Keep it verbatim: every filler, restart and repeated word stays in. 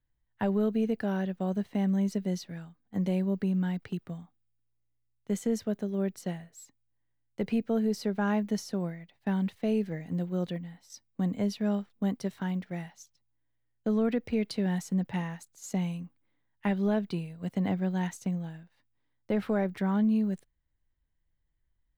I will be the God of all the families of Israel, and they will be my people. This is what the Lord says. The people who survived the sword found favor in the wilderness when Israel went to find rest. The Lord appeared to us in the past, saying, I have loved you with an everlasting love. Therefore I have drawn you with